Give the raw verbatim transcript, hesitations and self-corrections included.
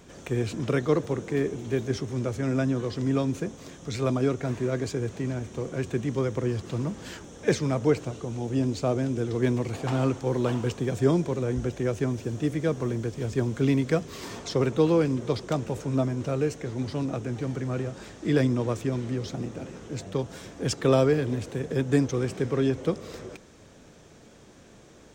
que es récord porque desde su fundación en el año dos mil once pues es la mayor cantidad que se destina a, esto, a este tipo de proyectos, ¿no? Es una apuesta, como bien saben, del Gobierno regional por la investigación, por la investigación científica, por la investigación clínica, sobre todo en dos campos fundamentales que como son atención primaria y la innovación biosanitaria. Esto es clave en este, dentro de este proyecto.